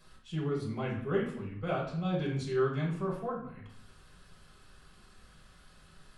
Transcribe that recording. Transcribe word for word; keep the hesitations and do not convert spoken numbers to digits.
She was mighty grateful, you bet, and I didn't see her again for a fortnight.